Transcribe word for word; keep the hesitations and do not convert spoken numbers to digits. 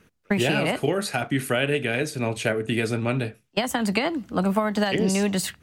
Appreciate it. Yeah, of it. course. Happy Friday, guys, and I'll chat with you guys on Monday. Yeah, sounds good. Looking forward to that Cheers. new description.